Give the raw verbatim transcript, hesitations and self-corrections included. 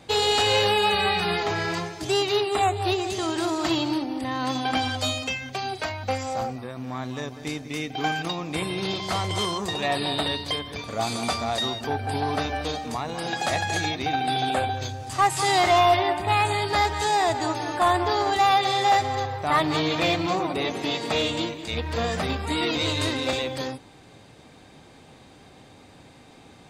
මල පිබිදුණු නිල් කඳු රැල්ලක රන්තරු පුකුරක මල් ඇතිරිල්ලක හසරල් කල්මක දුක් කඳු රැල්ලක තනිරෙමු දෙපිපෙහි එක දිපිරිල්ලක